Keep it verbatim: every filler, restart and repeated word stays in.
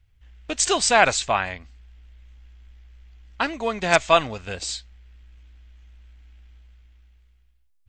but still satisfying. I'm going to have fun with this.